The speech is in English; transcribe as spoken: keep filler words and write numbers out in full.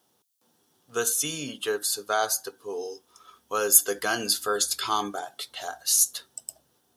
The Siege of Sevastopol was the gun's first combat test.